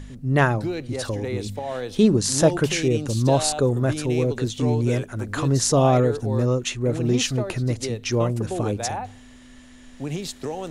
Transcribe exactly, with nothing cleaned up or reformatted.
Now, he told me, he was secretary of the Moscow Metal Workers Union and a commissar of the Military Revolutionary Committee during the fighting. When he's throwing